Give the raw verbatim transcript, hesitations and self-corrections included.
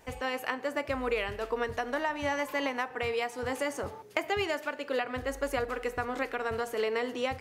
Esto es antes de que murieran, documentando la vida de Selena previa a su deceso. Este video es particularmente especial porque estamos recordando a Selena el día